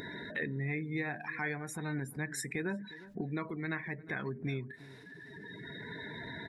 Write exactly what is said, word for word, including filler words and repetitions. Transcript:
ان هي حاجه مثلا سناكس كده وبناكل منها حته او اتنين.